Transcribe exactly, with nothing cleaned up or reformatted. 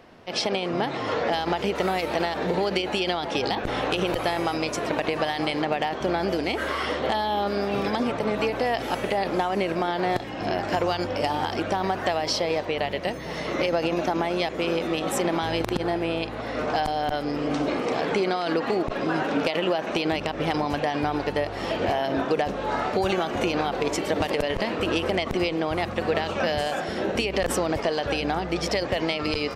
ක්ෂණයෙන්ම මට හිතෙනවා එතන බොහෝ දේ තියෙනවා කියලා. ඒ හින්දා තමයි මම මේ චිත්‍රපටය බලන්න එන්න වඩාත් උනන්දුනේ. මම හිතන විදිහට අපිට නව නිර්මාණ කරුවන් ඉතාමත් අවශ්‍යයි අපේ රටට. ඒ වගේම තමයි අපේ මේ සිනමාවේ තියෙන මේ තියෙන ලොකු ගැටලුවක් තියෙනවා. ඒක අපි හැමෝම දන්නවා. මොකද ගොඩක් පොලිමක් තියෙනවා අපේ චිත්‍රපටවලට. ඉතින් ඒක නැති වෙන්න ඕනේ. අපිට ගොඩක් තියටර්ස් ඕන කරලා තියෙනවා. ඩිජිටල් කරන්න